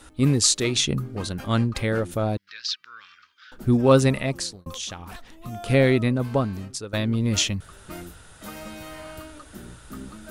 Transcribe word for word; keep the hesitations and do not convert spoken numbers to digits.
In the station was an unterrified desperado who was an excellent shot and carried an abundance of ammunition.